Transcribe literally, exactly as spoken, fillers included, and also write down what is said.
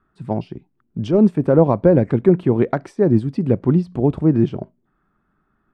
se venger. John fait alors appel à quelqu'un qui aurait accès à des outils de la police pour retrouver des gens.